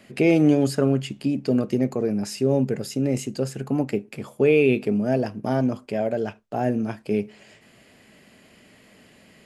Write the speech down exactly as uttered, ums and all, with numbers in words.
pequeño, un ser muy chiquito, no tiene coordinación, pero sí necesito hacer como que, que juegue, que mueva las manos, que abra las palmas, que